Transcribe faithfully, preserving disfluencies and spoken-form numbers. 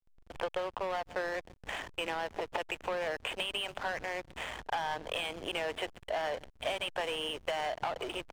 the local efforts, you know, as I said before, our Canadian partners, um, and, you know, just uh, anybody that, uh,